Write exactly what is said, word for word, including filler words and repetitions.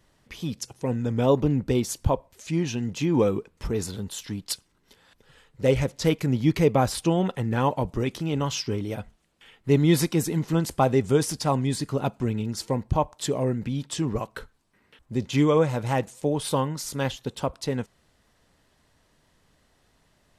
Pete from the Melbourne-based pop fusion duo President Street. They have taken the U K by storm and now are breaking in Australia. Their music is influenced by their versatile musical upbringings from pop to R and B to rock. The duo have had four songs smash the top ten of